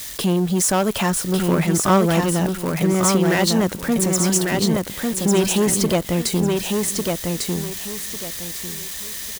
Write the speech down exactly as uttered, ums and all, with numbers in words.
came, he saw the castle before him, all lighted up before him, and as he imagined that the princess must imagine that the princess he made haste to get there too. He made haste to get there too.